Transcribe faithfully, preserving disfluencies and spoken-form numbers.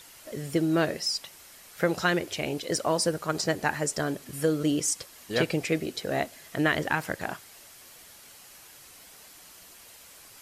the most from climate change is also the continent that has done the least yeah. to contribute to it, and that is Africa.